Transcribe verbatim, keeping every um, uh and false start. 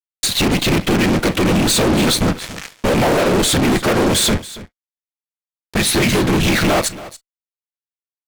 с теми территориями, которые мы совместно, малоросы, великороссы, представители других наций.